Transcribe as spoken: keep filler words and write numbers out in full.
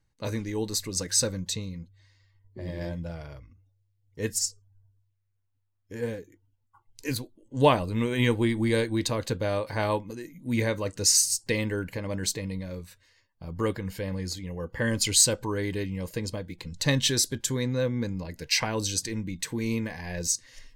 I think the oldest was like seventeen. Mm-hmm. And um, it's uh, it's wild. And, you know, we, we, uh, we talked about how we have like the standard kind of understanding of uh, broken families, you know, where parents are separated, you know, things might be contentious between them and like the child's just in between as